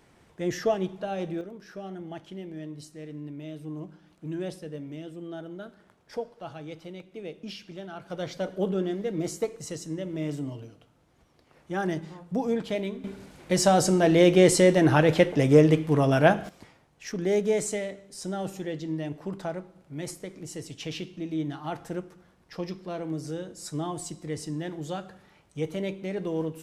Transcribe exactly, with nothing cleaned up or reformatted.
Ben şu an iddia ediyorum, şu anın makine mühendislerinin mezunu, üniversiteden mezunlarından çok daha yetenekli ve iş bilen arkadaşlar o dönemde meslek lisesinden mezun oluyordu. Yani bu ülkenin esasında L G S'den hareketle geldik buralara. Şu L G S sınav sürecinden kurtarıp meslek lisesi çeşitliliğini artırıp çocuklarımızı sınav stresinden uzak, yetenekleri doğrultusunda